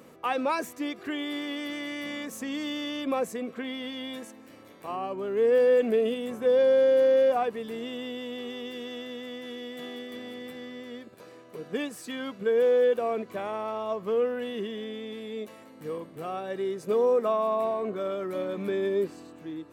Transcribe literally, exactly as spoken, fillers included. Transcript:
I must decrease, He must increase. Power in me is there, I believe. For this you bled on Calvary. Your bride is no longer a mystery.